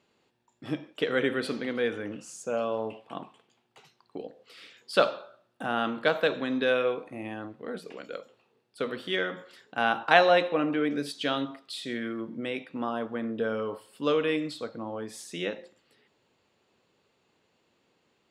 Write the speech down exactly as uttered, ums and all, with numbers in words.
Get ready for something amazing. Cell pump. Cool. So, um, got that window, and where's the window? It's over here. Uh, I like when I'm doing this junk to make my window floating so I can always see it.